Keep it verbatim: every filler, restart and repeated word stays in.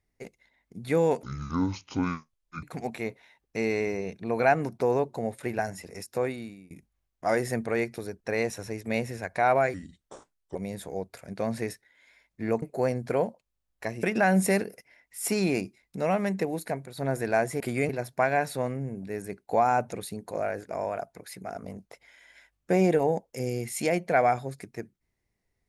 eh, yo Y yo estoy como que eh, logrando todo como freelancer. Estoy a veces en proyectos de tres a seis meses, acaba y comienzo otro. Entonces, lo que encuentro, casi freelancer, sí, normalmente buscan personas del Asia que yo las pagas son desde cuatro o cinco dólares la hora aproximadamente. Pero eh, sí hay trabajos que te